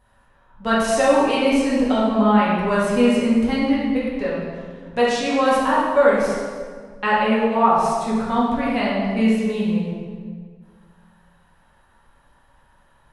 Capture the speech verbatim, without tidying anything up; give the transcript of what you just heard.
But so innocent of mind was his intended victim that she was at first at a loss to comprehend his meaning.